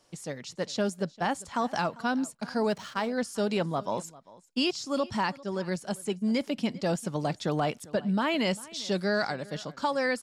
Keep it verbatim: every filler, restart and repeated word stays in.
research that shows the best health outcomes occur with higher sodium levels. Each little pack delivers a significant dose of electrolytes, but minus sugar, artificial colors,